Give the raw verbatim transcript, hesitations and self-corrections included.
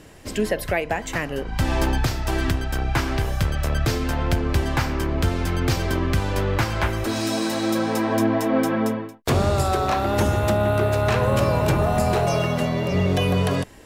Do subscribe our channel.